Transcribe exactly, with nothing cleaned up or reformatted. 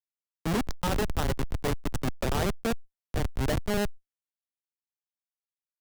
Breite und Länge